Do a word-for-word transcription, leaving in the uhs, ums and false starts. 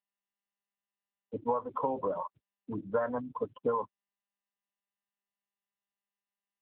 It was a cobra, whose venom could kill.